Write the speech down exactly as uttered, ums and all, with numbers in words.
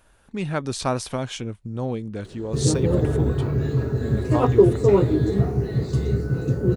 Let me have the satisfaction of knowing that you are safe and food. You found your food.